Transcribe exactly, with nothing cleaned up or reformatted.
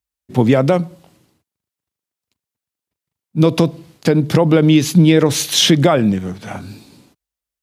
powiada, no to ten problem jest nierozstrzygalny, prawda?